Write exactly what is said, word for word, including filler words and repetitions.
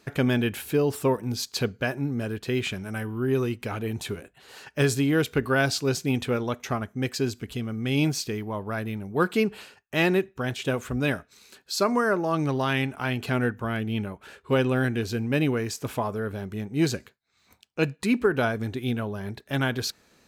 recommended Phil Thornton's Tibetan meditation, and I really got into it. As the years progressed, listening to electronic mixes became a mainstay while writing and working, and it branched out from there. Somewhere along the line, I encountered Brian Eno, who I learned is in many ways the father of ambient music. A deeper dive into Eno land, and I discovered